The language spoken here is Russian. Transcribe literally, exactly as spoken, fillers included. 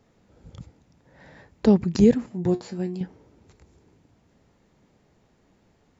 топ гир в ботсване